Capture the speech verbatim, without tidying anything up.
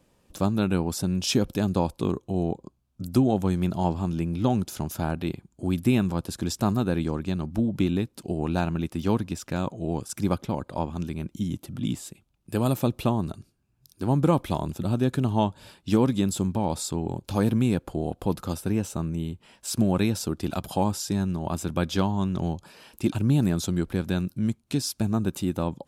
utvandrade och sen köpte jag en dator, och då var ju min avhandling långt från färdig, och idén var att jag skulle stanna där i Georgien och bo billigt och lära mig lite georgiska och skriva klart avhandlingen i Tbilisi. Det var i alla fall planen. Det var en bra plan, för då hade jag kunnat ha Georgien som bas och ta er med på podcastresan i småresor till Abchasien och Azerbaijan och till Armenien, som ju upplevde en mycket spännande tid av